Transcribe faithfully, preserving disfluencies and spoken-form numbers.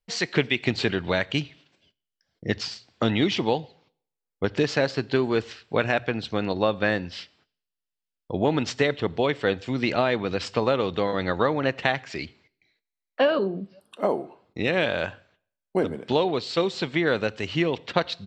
it could be considered wacky. It's unusual, but this has to do with what happens when the love ends. A woman stabbed her boyfriend through the eye with a stiletto during a row in a taxi. Oh. Oh. Yeah. Wait a minute. The blow was so severe that the heel touched